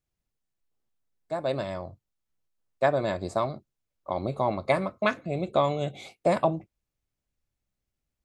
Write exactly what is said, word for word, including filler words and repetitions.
Cá bảy màu. Cá bảy màu thì sống. Còn mấy con mà cá mắt mắt hay mấy con ờ, cá ông